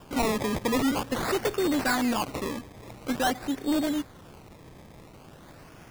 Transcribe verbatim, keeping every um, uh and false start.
intelligence, but isn't specifically designed not to. Is there a secret in it?